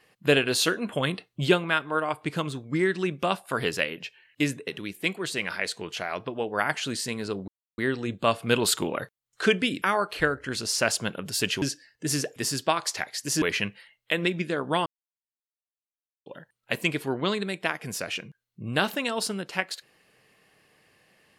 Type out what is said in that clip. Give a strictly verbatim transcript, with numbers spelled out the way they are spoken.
that at a certain point, young Matt Murdock becomes weirdly buff for his age. Is do we think we're seeing a high school child, but what we're actually seeing is a weirdly buff middle schooler? Could be our character's assessment of the situation. This is this is box text, this is situation, and maybe they're wrong. I think if we're willing to make that concession, nothing else in the text